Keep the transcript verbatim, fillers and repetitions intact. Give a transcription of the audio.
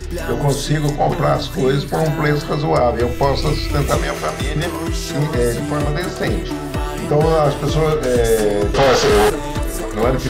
Eu consigo comprar as coisas por um preço razoável. Eu posso sustentar minha família de, é, de forma decente. Então as pessoas... É, então, assim, no ano que